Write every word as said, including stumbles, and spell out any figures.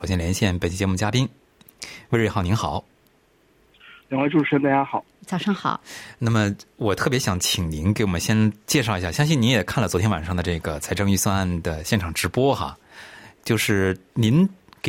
首先连线本期节目嘉宾魏瑞浩，您好。两位主持人大家好。早上好。那么我特别想请您给我们先介绍一下，相信您也看了昨天晚上的这个财政预算案的现场直播哈，就是您